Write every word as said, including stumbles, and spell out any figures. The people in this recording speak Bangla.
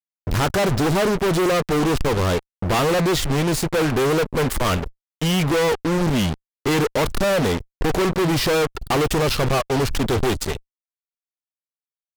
ঢাকার দোহার উপজেলা পৌরসভায় বাংলাদেশ মিউনিসিপ্যাল ডেভেলপমেন্ট ফান্ড ই গ উ রি এর অর্থায়নে প্রকল্প বিষয়ক আলোচনা সভা অনুষ্ঠিত হয়েছে।